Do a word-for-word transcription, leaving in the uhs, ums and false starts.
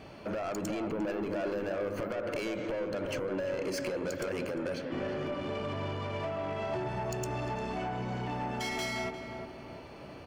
अभी तीन को मैंने निकाल लेना है और फकत एक पाव तक छोड़ना है इसके अंदर, कढ़ाई के अंदर।